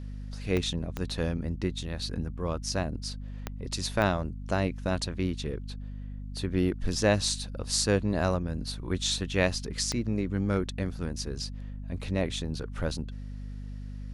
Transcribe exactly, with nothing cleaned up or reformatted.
application of the term indigenous in the broad sense, it is found, like that of Egypt, to be possessed of certain elements which suggest exceedingly remote influences and connections at present.